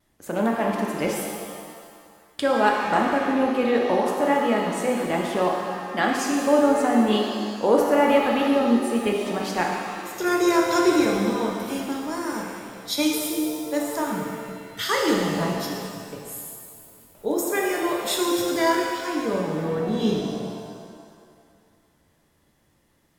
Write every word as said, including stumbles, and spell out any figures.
その中の一つです。今日は万博におけるオーストラリアの政府代表ナンシー・ゴードンさんにオーストラリアパビリオンについて聞きました。オーストラリアパビリオンのテーマは Chasing the Sun 太陽の大地です。オーストラリアの象徴である太陽のように